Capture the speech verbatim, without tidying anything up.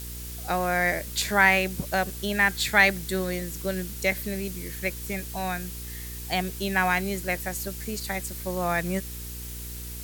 our tribe, um, inner tribe doings going to definitely be reflecting on um in our newsletter. So please try to follow our news